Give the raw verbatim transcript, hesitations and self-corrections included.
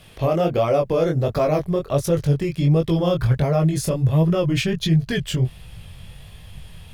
નફાના ગાળા પર નકારાત્મક અસર થતી કિંમતોમાં ઘટાડાની સંભાવના વિશે ચિંતિત છું.